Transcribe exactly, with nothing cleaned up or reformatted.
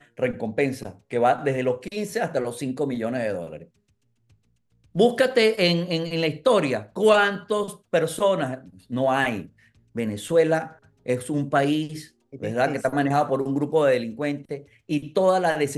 recompensa, que va desde los quince hasta los cinco millones de dólares. Búscate en, en, en la historia cuántas personas no hay. Venezuela es un país, ¿verdad?, que está manejado por un grupo de delincuentes y toda la